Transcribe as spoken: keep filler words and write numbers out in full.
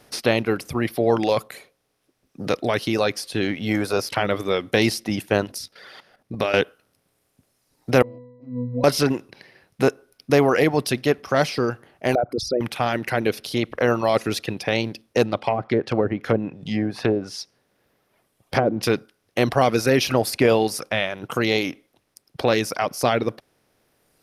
standard three four look that like he likes to use as kind of the base defense, but there wasn't that they were able to get pressure and at the same time kind of keep Aaron Rodgers contained in the pocket to where he couldn't use his patented improvisational skills and create plays outside of the